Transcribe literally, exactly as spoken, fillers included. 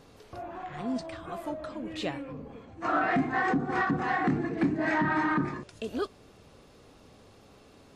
and colourful culture. It looked